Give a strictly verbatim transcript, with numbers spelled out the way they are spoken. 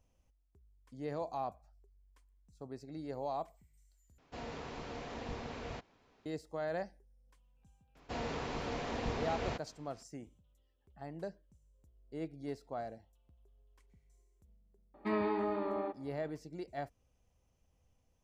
ये हो आप, सो बेसिकली ये हो आप, ये स्क्वायर है, ये आपका कस्टमर सी, एंड एक ये स्क्वायर है, ये है बेसिकली एफ।